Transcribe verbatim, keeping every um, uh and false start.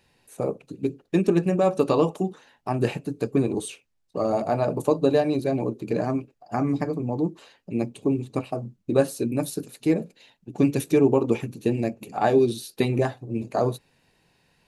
فانتوا الاتنين بقى بتتلاقوا عند حته التكوين الاسري. فانا بفضل يعني زي ما قلت كده، اهم اهم حاجه في الموضوع انك تكون مختار حد بس بنفس تفكيرك، يكون تفكيره برضو حته انك عاوز تنجح وانك عاوز